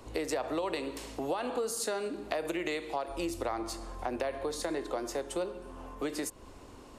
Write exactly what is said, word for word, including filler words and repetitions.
is uploading one question every day for each branch, and that question is conceptual, which is